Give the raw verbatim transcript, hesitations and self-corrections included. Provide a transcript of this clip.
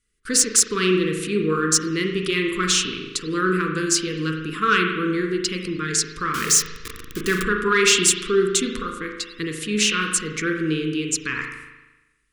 Chris explained in a few words and then began questioning to learn how those he had left behind were nearly taken by surprise. But their preparations proved too perfect, and a few shots had driven the Indians back.